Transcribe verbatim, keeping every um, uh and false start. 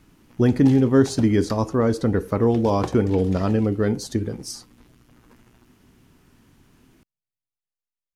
Lincoln University is authorized under federal law to enroll non-immigrant students.